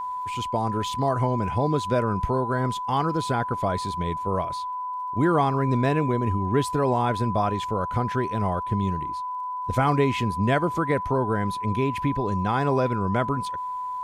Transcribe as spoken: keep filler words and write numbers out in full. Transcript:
First Responders, Smart Home, and Homeless Veteran programs honor the sacrifices made for us. We're honoring the men and women who risk their lives and bodies for our country and our communities. The Foundation's Never Forget programs engage people in nine eleven remembrance